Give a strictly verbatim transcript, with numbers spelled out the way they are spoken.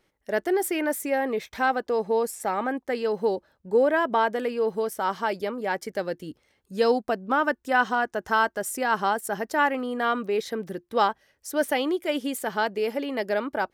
रतनसेनस्य निष्ठावतोः सामन्तयोः गोरा बादलयोः साहाय्यं याचितवती, यौ पद्मावत्याः तथा तस्याः सहचारिणीनां वेषं धृत्वा स्वसैनिकैः सह देहलीनगरं प्राप्तवन्तः।